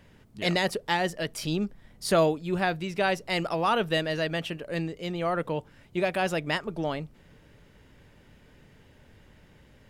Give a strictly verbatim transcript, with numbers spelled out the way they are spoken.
Yeah. And that's as a team. So you have these guys, and a lot of them, as I mentioned in in the article, you got guys like Matt McGloin.